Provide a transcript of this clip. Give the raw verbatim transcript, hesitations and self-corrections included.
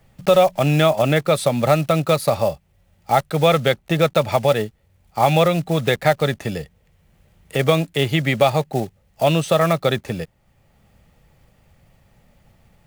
ଭାରତର ଅନ୍ୟ ଅନେକ ସମ୍ଭ୍ରାନ୍ତଙ୍କ ସହ ଆକବର ବ୍ୟକ୍ତିଗତ ଭାବରେ ଆମରଙ୍କୁ ଦେଖା କରିଥିଲେ ଏବଂ ଏହି ବିବାହକୁ ଅନୁସରଣ କରିଥିଲେ ।